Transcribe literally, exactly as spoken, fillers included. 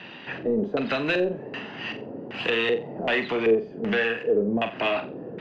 en Santander. Eh, ahí puedes ver el mapa